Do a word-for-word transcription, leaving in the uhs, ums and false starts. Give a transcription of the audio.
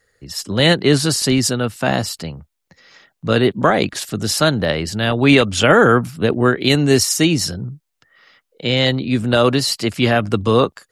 Lent is a season of fasting, but it breaks for the Sundays. Now, we observe that we're in this season, and you've noticed, if you have the book,